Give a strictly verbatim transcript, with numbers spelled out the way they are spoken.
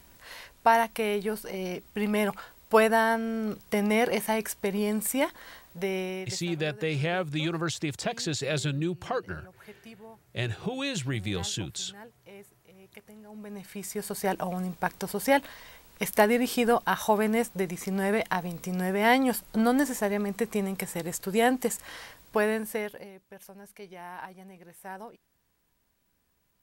para que ellos eh, primero puedan tener esa experiencia de... See that they have the University of Texas as a new partner. And who is Reveal Suits? Que tenga un beneficio social o un impacto social. Está dirigido a jóvenes de diecinueve a veintinueve años. No necesariamente tienen que ser estudiantes. Pueden ser eh, personas que ya hayan egresado.